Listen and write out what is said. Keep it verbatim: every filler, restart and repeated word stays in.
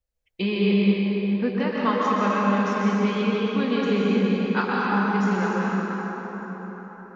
Et peut-être un petit papier aussi détaillé peut les aider à affronter cela.